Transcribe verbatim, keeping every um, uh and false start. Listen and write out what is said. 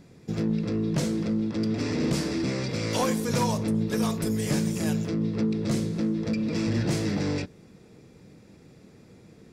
Oj förlåt, det var inte meningen.